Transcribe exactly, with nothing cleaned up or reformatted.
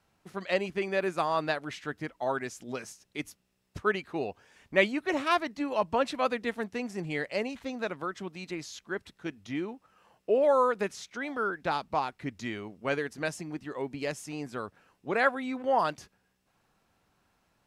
from anything that is on that restricted artist list. It's pretty cool. Now, you could have it do a bunch of other different things in here, anything that a virtual D J script could do or that streamer dot bot could do, whether it's messing with your O B S scenes or whatever you want.